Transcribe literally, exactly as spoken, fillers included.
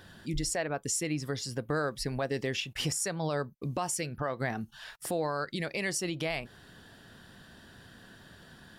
you just said about the cities versus the burbs and whether there should be a similar busing program for, you know, inner city gang.